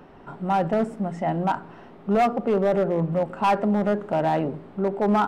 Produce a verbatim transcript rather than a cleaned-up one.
માં દસ સ્મશાનમાં block paver રોડનું ખાતમુહૂર્ત કરાયું। લોકોમાં